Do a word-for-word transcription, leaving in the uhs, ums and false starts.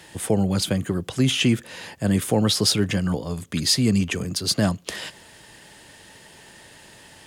a former West Vancouver police chief and a former Solicitor General of B C, and he joins us now.